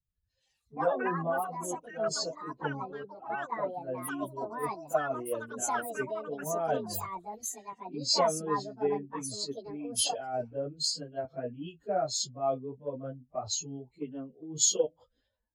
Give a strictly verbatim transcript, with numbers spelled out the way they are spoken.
na umabot na sa pitungput apat na libong hektarya na apektuhan. Isang residenteng si Prince Adams na nakalikas bago pa man pasukin ng usok